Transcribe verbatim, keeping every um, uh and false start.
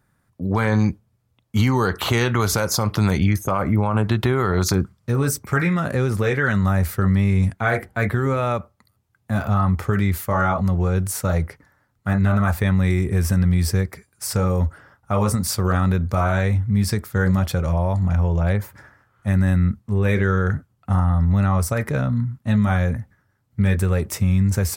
when you were a kid, was that something that you thought you wanted to do, or was it? It was pretty much, it was later in life for me. I, I grew up um, pretty far out in the woods. Like my, none of my family is into music. So I wasn't surrounded by music very much at all my whole life. And then later, um, when I was like um, in my mid to late teens, I